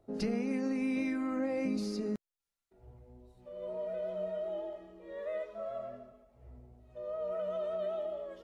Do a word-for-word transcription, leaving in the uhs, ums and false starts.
Daily races.